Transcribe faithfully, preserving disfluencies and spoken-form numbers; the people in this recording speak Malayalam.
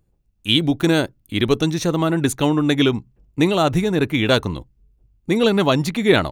ഈ ബുക്കിന് ഇരുപത്തഞ്ച് ശതമാനം ഡിസ്കൗണ്ട് ഉണ്ടെങ്കിലും നിങ്ങൾ അധിക നിരക്ക് ഈടാക്കുന്നു. നിങ്ങൾ എന്നെ വഞ്ചിക്കുകയാണോ?